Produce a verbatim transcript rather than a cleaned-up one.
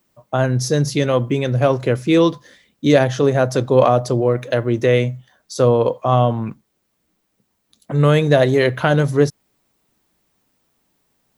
And since, you know, being in the healthcare field, you actually had to go out to work every day. So um, knowing that you're kind of risk